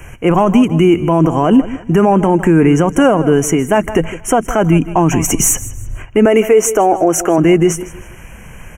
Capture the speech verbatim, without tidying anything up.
et brandit des banderoles demandant que les auteurs de ces actes soient traduits en justice. Les manifestants ont scandé des